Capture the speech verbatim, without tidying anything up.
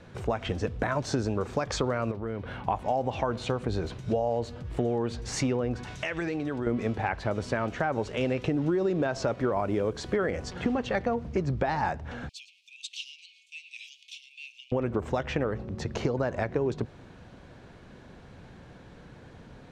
reflections. It bounces and reflects around the room off all the hard surfaces, walls, floors, ceilings. Everything in your room impacts how the sound travels, and it can really mess up your audio experience. Too much echo, it's bad. Wanted reflection or to kill that echo is to